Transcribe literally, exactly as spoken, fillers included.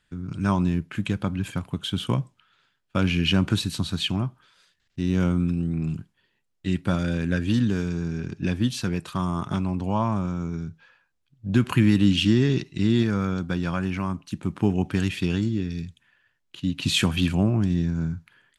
Euh, là, on n'est plus capable de faire quoi que ce soit. Enfin, j'ai j'ai un peu cette sensation-là. Et, euh, et pas, la ville, euh, la ville, ça va être un, un endroit euh, de privilégiés et euh, bah, il y aura les gens un petit peu pauvres aux périphéries et qui, qui survivront et euh,